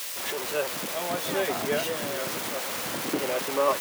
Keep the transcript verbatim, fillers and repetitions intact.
Oh, I see, yeah. yeah. You know, to mark